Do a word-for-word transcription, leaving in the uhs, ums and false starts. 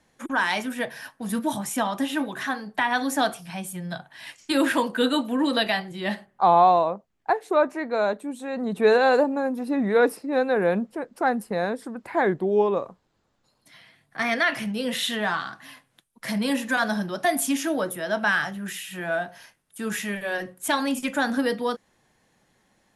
出来，就是我觉得不好笑，但是我看大家都笑得挺开心的，就有种格格不入的感觉。哦，哎，说这个，就是你觉得他们这些娱乐圈的人赚赚钱是不是太多了？哎呀，那肯定是啊，肯定是赚的很多。但其实我觉得吧，就是就是像那些赚的特别多。